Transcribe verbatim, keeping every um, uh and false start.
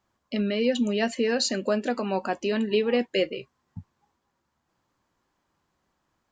En medios muy ácidos se encuentra como catión libre Pd.